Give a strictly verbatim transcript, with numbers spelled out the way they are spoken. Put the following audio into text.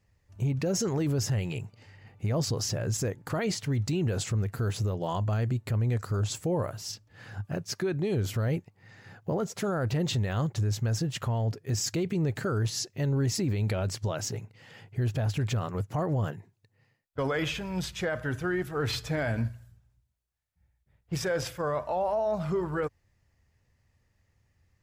He doesn't leave us hanging. He also says that Christ redeemed us from the curse of the law by becoming a curse for us. That's good news, right? Well, let's turn our attention now to this message called Escaping the Curse and Receiving God's Blessing. Here's Pastor John with part one. Galatians chapter three, verse ten. He says, "For all who